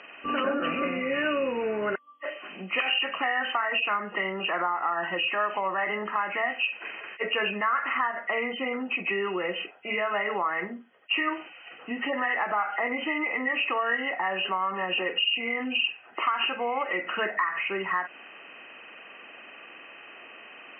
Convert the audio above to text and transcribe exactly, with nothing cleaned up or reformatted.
So cute. Just to clarify some things about our historical writing project, it does not have anything to do with E L A one. Two, you can write about anything in your story as long as it seems possible it could actually happen.